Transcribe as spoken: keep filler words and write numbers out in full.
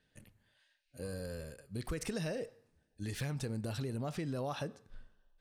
يعني بالكويت كلها اللي فهمته من داخليا ما في الا واحد